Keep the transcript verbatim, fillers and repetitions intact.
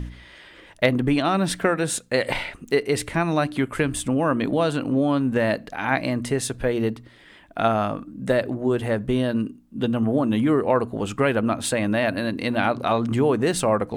And to be honest, Curtis, it's kind of like your Crimson Worm. It wasn't one that I anticipated uh, that would have been the number one. Now, your article was great. I'm not saying that. And, and I, I'll enjoy this article